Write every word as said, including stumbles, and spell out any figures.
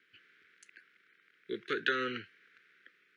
We'll put down